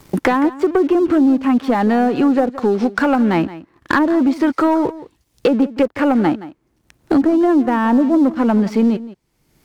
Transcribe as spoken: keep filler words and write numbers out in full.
गासिबो गेमफोरनि थांखियानो इउजारखौ हुक खालामनाय आरो बिसोरखौ एडिक्टेड खालामनाय। ओंखायनो आं दानो बन्द खालामनोसै नै।